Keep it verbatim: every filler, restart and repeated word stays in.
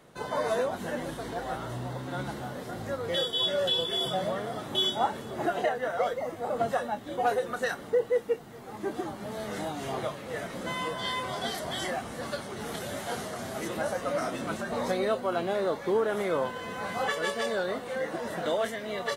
Se han ido por la nueve de octubre, amigo. ¿Por ahí se han ido, eh? Todos se han ido.